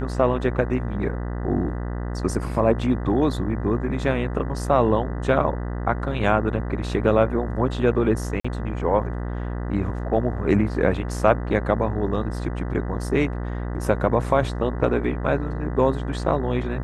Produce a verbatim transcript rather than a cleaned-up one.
um salão de academia. Ou se você for falar de idoso, o idoso ele já entra no salão já acanhado, né? Porque ele chega lá e vê um monte de adolescente, de jovem. E como ele, a gente sabe que acaba rolando esse tipo de preconceito, isso acaba afastando cada vez mais os idosos dos salões, né?